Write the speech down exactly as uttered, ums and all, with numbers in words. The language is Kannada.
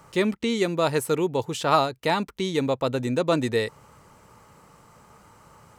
ಕೆಂಪ್ಟಿ ಎಂಬ ಹೆಸರು ಬಹುಶಃ ಕ್ಯಾಂಪ್ ಟೀ ಎಂಬ ಪದದಿಂದ ಬಂದಿದೆ.